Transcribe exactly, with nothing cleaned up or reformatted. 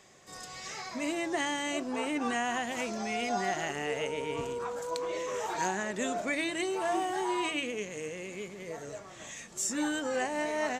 Midnight, midnight, midnight. I do pretty well to lie.